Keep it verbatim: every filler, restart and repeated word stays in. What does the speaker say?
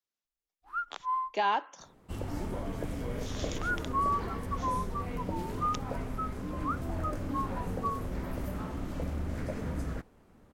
quatre,